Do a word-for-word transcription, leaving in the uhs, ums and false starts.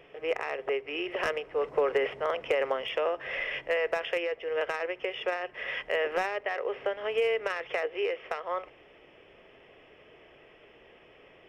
اردبیل، همینطور کردستان، کرمانشاه، بخشایی از جنوب غرب کشور و در استانهای مرکزی اصفهان